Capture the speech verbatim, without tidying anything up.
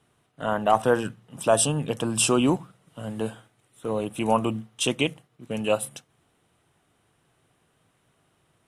and after flashing it will show you. And uh, so if you want to check it, you can just